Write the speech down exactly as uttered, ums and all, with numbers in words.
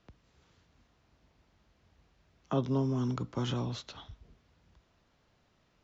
одно манго пожалуйста